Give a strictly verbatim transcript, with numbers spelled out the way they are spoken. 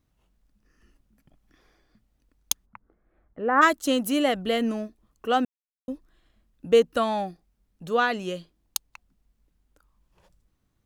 La chiendi le blenu klɔ betɔn dualiɛ.